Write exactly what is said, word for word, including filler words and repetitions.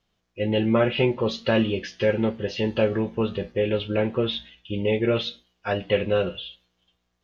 En el margen costal y externo presenta grupos de pelos blancos y negros alternados.